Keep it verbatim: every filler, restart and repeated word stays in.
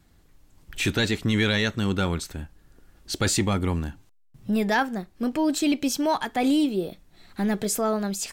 Читать их невероятное удовольствие. Спасибо огромное. Недавно мы получили письмо от Оливии. Она прислала нам стихотворение.